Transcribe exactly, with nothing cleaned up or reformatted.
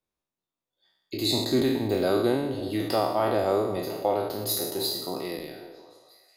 It is included in the Logan, Utah, Idaho Metropolitan Statistical Area.